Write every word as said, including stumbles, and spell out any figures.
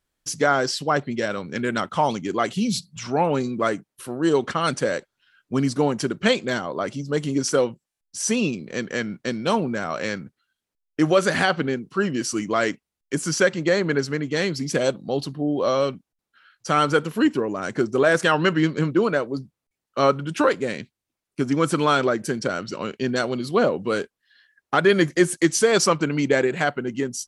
this guy's swiping at him and they're not calling it. Like he's drawing like for real contact when he's going to the paint now. Like he's making himself seen and and and known now. And it wasn't happening previously. Like it's the second game in as many games he's had multiple uh, times at the free throw line. Because the last game I remember him, him doing that was uh, the Detroit game, because he went to the line like ten times in that one as well. But I didn't. It's it says something to me that it happened against